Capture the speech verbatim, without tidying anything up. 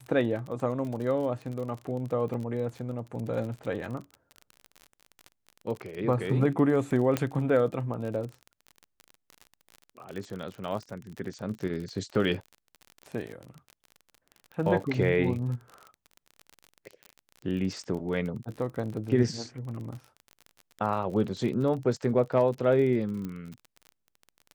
estrella. O sea, uno murió haciendo una punta, otro murió haciendo una punta de una estrella, ¿no? Ok, Bastante ok. curioso, igual se cuenta de otras maneras. Vale, suena, suena bastante interesante esa historia. Sí, bueno. Gente Ok, común. listo, bueno. Me toca, entonces, si ¿Quieres? tienes alguna más. Ah, bueno, sí. No, pues tengo acá otra de, mm,